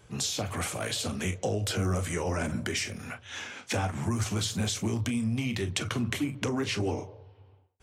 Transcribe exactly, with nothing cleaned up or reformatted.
and sacrifice on the altar of your ambition. That ruthlessness will be needed to complete the ritual.